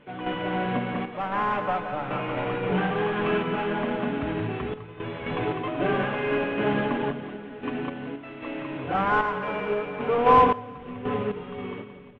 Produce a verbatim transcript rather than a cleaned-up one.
Ba, ba, ba.